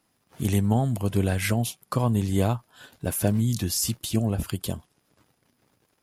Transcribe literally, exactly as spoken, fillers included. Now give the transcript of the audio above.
Il est membre de la gens Cornelia, la famille de Scipion l'Africain.